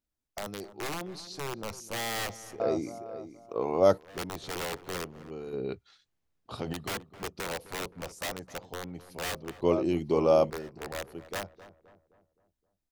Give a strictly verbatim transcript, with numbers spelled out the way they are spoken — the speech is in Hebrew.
הנאום שנשא רק למי שלא עוקב חגיגות מטורפות, מסע ניצחון נפרד בכל עיר גדולה בדרום אפריקה.